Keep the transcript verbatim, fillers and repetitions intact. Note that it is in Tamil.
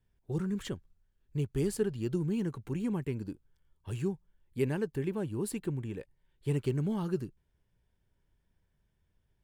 ஒரு நிமிஷம், நீ பேசுறது எதுவுமே எனக்கு புரிய மாட்டேங்குது. ஐயோ! என்னால தெளிவா யோசிக்க முடியல, எனக்கு என்னமோ ஆகுது.